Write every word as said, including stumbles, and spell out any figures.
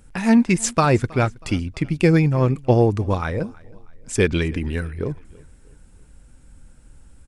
"And his five o'clock tea to be going on all the while?" said Lady Muriel.